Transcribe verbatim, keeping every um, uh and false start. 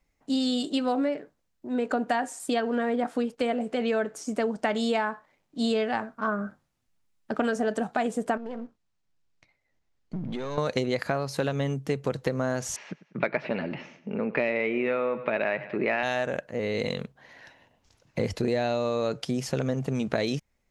Y, y vos me, me contás si alguna vez ya fuiste al exterior, si te gustaría ir a, a, a conocer otros países también. Yo he viajado solamente por temas vacacionales. Nunca he ido para estudiar. Eh, he estudiado aquí solamente en mi país